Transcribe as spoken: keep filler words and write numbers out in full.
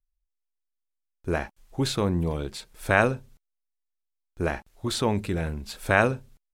le, huszonnyolc, fel, le, huszonkilenc, fel,